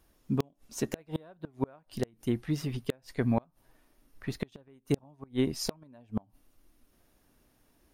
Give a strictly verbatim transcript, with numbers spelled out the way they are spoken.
Bon, c'est agréable de voir qu'il a été plus efficace que moi, puisque j'avais été renvoyé sans ménagement.